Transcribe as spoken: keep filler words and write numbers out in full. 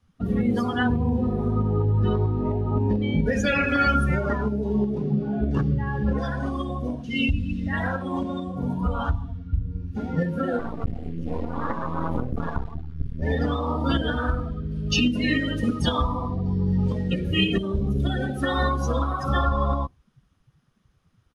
Dans l'amour, mais elle me fait l'amour, l'amour pour qui, l'amour pour toi. Elle veut, elle en veut qui dure tout le temps, et puis d'autres de temps en temps.